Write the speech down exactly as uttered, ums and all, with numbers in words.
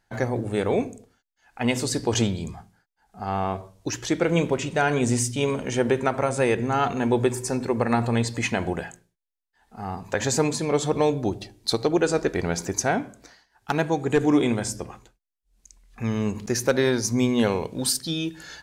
nějakého úvěru a něco si pořídím. A už při prvním počítání zjistím, že byt na Praze jedna nebo byt v centru Brna to nejspíš nebude. A takže se musím rozhodnout buď, co to bude za typ investice, anebo kde budu investovat. Ty jsi tady zmínil Ústí,